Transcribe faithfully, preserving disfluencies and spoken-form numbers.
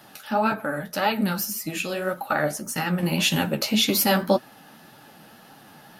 However, diagnosis usually requires examination of a tissue sample